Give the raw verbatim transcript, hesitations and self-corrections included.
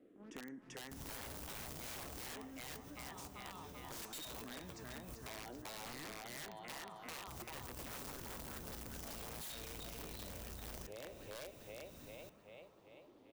Turn, turn. Turn, turn, turn, turn. Okay, okay, okay, okay, okay.